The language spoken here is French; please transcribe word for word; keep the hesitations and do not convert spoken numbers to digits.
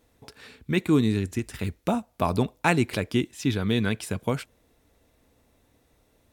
mais que vous n'hésiterez pas pardon, à les claquer si jamais il y en a un qui s'approche.